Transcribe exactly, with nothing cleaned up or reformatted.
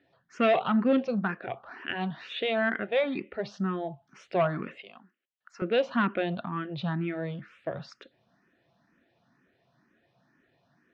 So I'm going to back up and share a very personal story with you. So this happened on January first.